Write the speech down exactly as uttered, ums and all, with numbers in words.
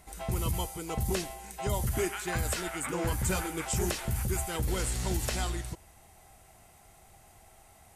when I'm up in the booth. Y'all bitch ass niggas know I'm telling the truth. This that West Coast Cali.